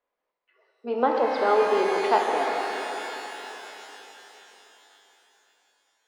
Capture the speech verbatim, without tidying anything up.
We might as well be on a treadmill.